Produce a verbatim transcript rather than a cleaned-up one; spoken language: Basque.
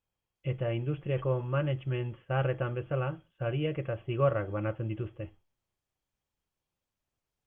Eta industriako management zaharretan bezala, sariak eta zigorrak banatzen dituzte.